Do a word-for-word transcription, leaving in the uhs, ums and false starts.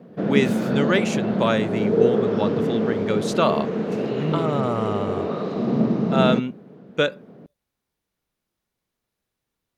with narration by the warm and wonderful Ringo Starr. Mm. Ah. Um, but